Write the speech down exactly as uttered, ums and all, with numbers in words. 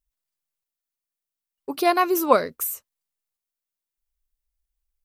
O que é Navisworks?